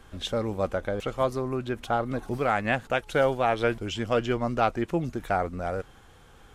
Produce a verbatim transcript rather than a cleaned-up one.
Szarówa taka. Przechodzą ludzie w czarnych ubraniach. Tak trzeba uważać. To już nie chodzi o mandaty i punkty karne, ale